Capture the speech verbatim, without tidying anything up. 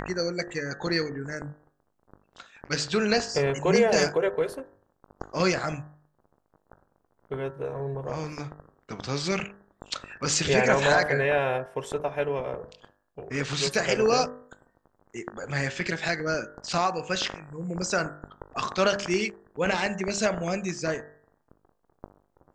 اكيد اقول لك كوريا واليونان. بس دول ناس آه، ان كوريا انت. كوريا كويسة. اه يا عم. بجد أول مرة اه أعرف. والله انت بتهزر. بس يعني الفكره في أول مرة أعرف إن حاجه. هي فرصتها حلوة هي فرصتها وفلوسها حلوة كده. حلوه. ما هي الفكره في حاجه بقى صعبه فشخ ان هم مثلا اختارك ليه وانا عندي مثلا مهندس زيك.